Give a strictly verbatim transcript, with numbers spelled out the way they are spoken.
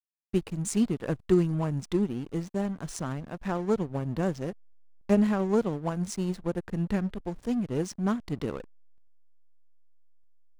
be conceited of doing one's duty is then a sign of how little one does it, and how little one sees what a contemptible thing it is not to do it.